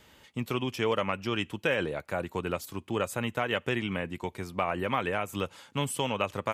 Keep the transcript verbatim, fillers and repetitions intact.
Introduce ora maggiori tutele a carico della struttura sanitaria per il medico che sbaglia, ma le A S L non sono d'altra parte